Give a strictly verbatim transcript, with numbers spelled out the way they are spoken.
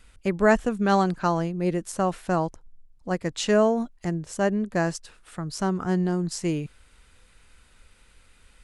A breath of melancholy made itself felt, like a chill and sudden gust from some unknown sea.